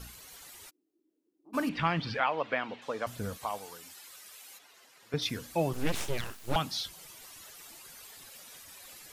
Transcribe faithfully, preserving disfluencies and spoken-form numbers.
How many times has Alabama played up to their power rating? This year. Oh, this year. Once.